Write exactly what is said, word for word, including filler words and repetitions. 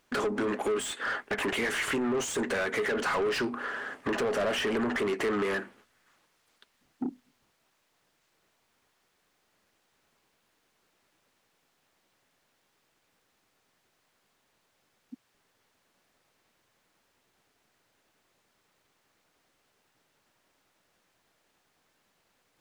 تاخد بيهم كورس، لكن كده في في النص انت كده كده بتحوشه، انت ما تعرفش ايه اللي ممكن يتم يعني.